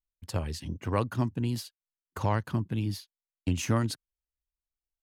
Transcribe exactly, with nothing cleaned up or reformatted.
advertising, drug companies, car companies, insurance